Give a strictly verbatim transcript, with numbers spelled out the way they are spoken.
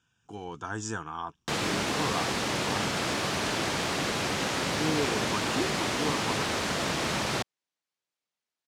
構大事だよなっていうところがある。で、まあ、結構こう